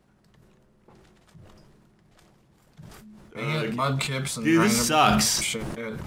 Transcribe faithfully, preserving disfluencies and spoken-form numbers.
Dang it, mudkips and this sucks. Shit.